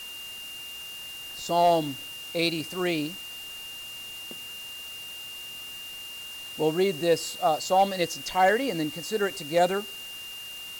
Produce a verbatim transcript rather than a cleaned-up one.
Psalm eighty-three. We'll read this uh, psalm in its entirety and then consider it together.